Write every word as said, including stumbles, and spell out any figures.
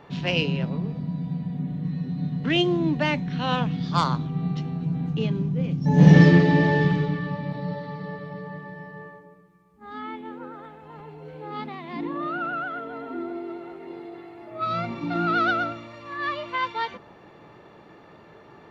fail, bring back her heart in this.